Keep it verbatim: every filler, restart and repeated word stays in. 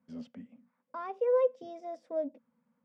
Jesus be? I feel like Jesus would